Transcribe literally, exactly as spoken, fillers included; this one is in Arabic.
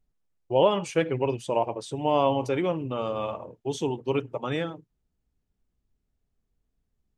والله انا مش فاكر برضه بصراحه، بس هم هم تقريبا آه، وصلوا الدور الثمانيه.